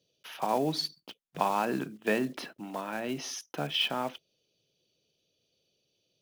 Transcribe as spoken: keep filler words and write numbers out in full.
Faustball-Weltmeisterschaft